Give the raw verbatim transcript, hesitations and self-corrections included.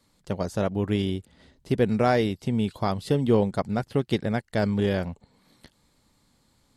จังหวัดสระบุรีที่เป็นไร่ที่มีความเชื่อมโยงกับนักธุรกิจและนักการเมือง